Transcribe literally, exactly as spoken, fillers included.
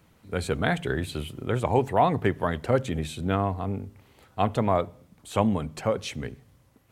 They said, Master, he says, there's a whole throng of people trying to touch you. And he says, no, I'm, I'm talking about someone touch me.